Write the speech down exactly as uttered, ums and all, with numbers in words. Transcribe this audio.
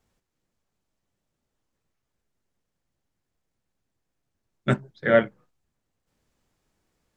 Ah, sí, vale.